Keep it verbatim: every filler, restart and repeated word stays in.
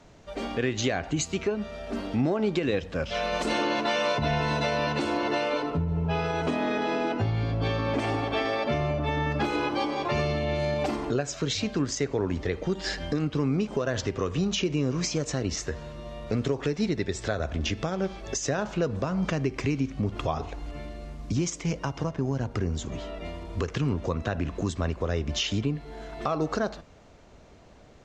Regia artistică Moni Gelerter. La sfârșitul secolului trecut, într-un mic oraș de provincie din Rusia țaristă, într-o clădire de pe strada principală, se află Banca de Credit Mutual. Este aproape ora prânzului. Bătrânul contabil Cuzma Nicolaevici Șirin a lucrat